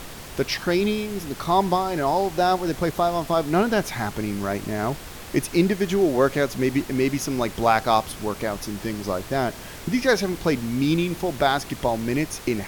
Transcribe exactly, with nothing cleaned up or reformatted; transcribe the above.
the trainings, the combine, and all of that where they play five on five, none of that's happening right now. It's individual workouts, maybe maybe some like black ops workouts and things like that. But these guys haven't played meaningful basketball minutes in